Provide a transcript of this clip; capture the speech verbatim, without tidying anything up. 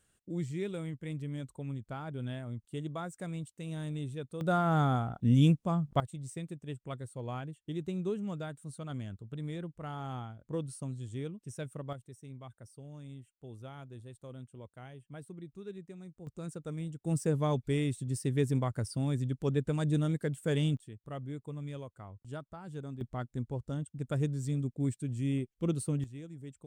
O gelo é um empreendimento comunitário, né, que ele basicamente tem a energia toda limpa, a partir de cento e três placas solares. Ele tem dois modais de funcionamento. O primeiro para produção de gelo, que serve para abastecer embarcações, pousadas, restaurantes locais, mas sobretudo ele tem uma importância também de conservar o peixe, de servir as embarcações e de poder ter uma dinâmica diferente para a bioeconomia local. Já está gerando impacto importante, porque está reduzindo o custo de produção de gelo, em vez de